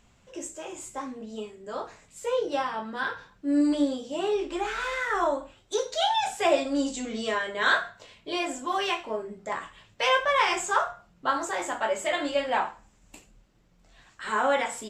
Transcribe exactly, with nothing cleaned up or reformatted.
que ustedes están viendo se llama Miguel Grau. ¿Y quién es él, mi Juliana? Les voy a contar. Pero para eso vamos a desaparecer a Miguel Grau. Ahora sí,